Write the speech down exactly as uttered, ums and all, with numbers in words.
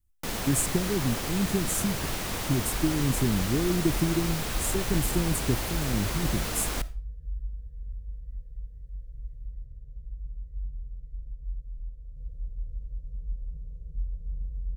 Discover the ancient secret to experiencing worry-defeating, circumstance-defying happiness.